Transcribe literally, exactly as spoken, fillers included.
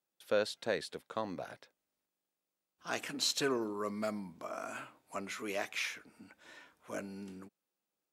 first taste of combat. I can still remember one's reaction when